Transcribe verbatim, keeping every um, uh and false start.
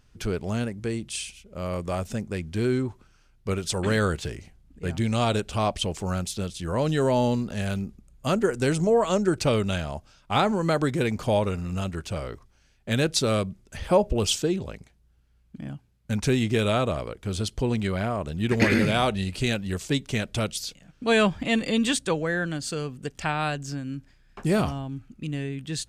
to Atlantic Beach. Uh, I think they do, but it's a rarity. They yeah. do not at Topsail, for instance. You're on your own, and under there's more undertow now. I remember getting caught in an undertow, and it's a helpless feeling. Yeah. Until you get out of it, because it's pulling you out, and you don't want to get out, and you can't. Your feet can't touch. Yeah. Well, and and just awareness of the tides, and yeah, um, you know, just